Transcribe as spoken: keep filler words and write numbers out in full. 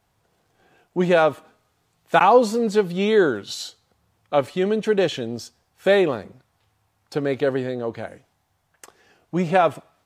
We have thousands of years of human traditions failing to make everything okay. We have